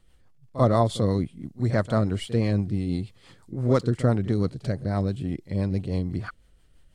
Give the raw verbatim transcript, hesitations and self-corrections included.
but also we have to understand the what they're trying to do with the technology and the game behind.